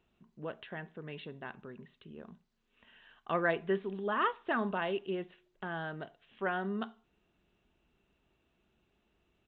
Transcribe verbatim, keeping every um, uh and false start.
what transformation that brings to you. All right, this last soundbite is um, from